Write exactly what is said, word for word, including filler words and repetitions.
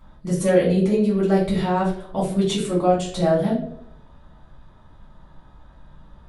Is there anything you would like to have of which you forgot to tell him?